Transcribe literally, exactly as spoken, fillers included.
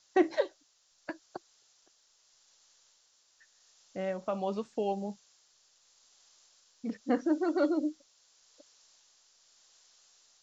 É o famoso FOMO.